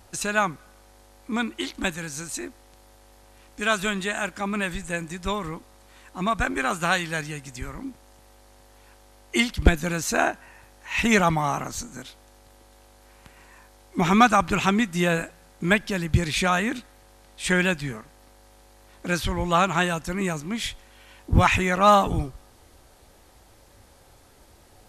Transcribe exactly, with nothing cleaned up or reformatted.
Selam'ın ilk medresesi. Biraz önce Erkam'ın evi dendi, doğru. Ama ben biraz daha ileriye gidiyorum. İlk medrese Hira mağarasıdır. Muhammed Abdülhamid diye Mekkeli bir şair şöyle diyor. Resulullah'ın hayatını yazmış. وَحِرَاءُ